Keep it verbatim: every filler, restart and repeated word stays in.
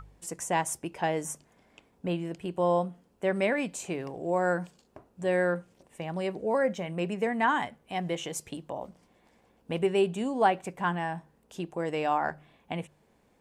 success because maybe the people they're married to or their family of origin, maybe they're not ambitious people. Maybe they do like to kind of keep where they are. And if